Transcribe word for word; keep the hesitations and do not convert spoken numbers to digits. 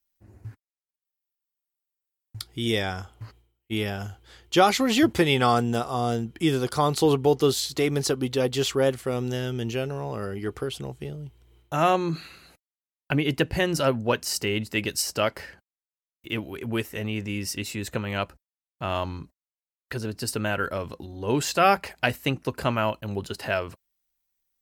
Yeah. Yeah. Josh, what is your opinion on on either the consoles or both those statements that we I just read from them in general, or your personal feeling? Um, I mean, it depends on what stage they get stuck it, with any of these issues coming up. Um, because if it's just a matter of low stock, I think they'll come out and we'll just have